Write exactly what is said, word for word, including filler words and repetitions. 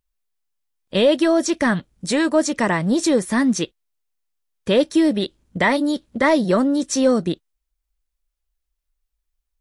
営業時間じゅうごじからにじゅうさんじ。定休日だいに、だいよん日曜日。